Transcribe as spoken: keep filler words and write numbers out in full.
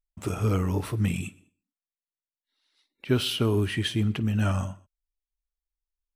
for her or for me. Just so she seemed to me now.